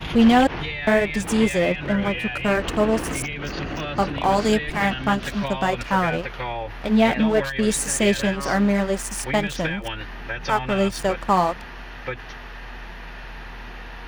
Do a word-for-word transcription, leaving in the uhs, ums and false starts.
We know that yeah, there are yeah, diseases yeah, Andrew, in which occur yeah, total cessation of all the apparent functions of vitality, and yet yeah, in which these cessations are merely suspensions, properly so called. But